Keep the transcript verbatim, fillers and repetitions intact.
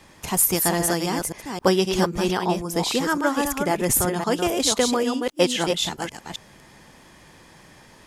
تصدیق رضایت با یک کمپین آموزشی همراه است که در رسانه‌های اجتماعی اجرا شود.